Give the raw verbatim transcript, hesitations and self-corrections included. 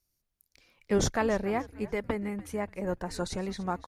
Euskal Herriak independentziak edota sozialismoak